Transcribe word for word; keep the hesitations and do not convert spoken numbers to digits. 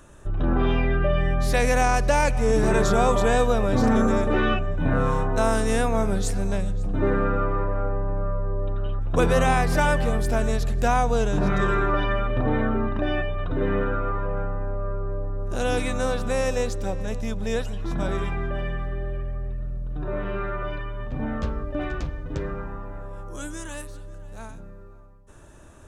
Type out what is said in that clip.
Zeker dat ik er zo zit met mijn slinnen. Dan niet met mijn slinnen. We hebben daar samen kunnen staan, eens kijk daar waar het is. En als je nog snel is, stap, nee, die blijft niet zwijgen.